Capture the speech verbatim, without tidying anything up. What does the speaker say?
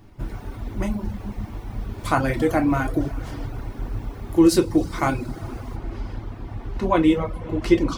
แม่งผ่านอะไรด้วยกันมากูกูรู้สึกผูกพันทุกวันนี้แบบกูคิดถึงเขา